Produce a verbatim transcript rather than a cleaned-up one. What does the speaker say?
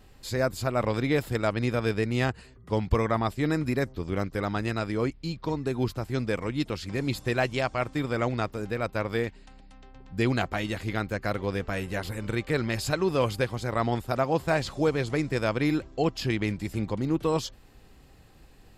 SEAT Sala Rodríguez en la avenida de Denia, con programación en directo durante la mañana de hoy y con degustación de rollitos y de mistela ya a partir de la una de la tarde, de una paella gigante a cargo de Paellas Riquelme. Saludos de José Ramón Zaragoza. Es jueves veinte de abril, ocho y veinticinco minutos.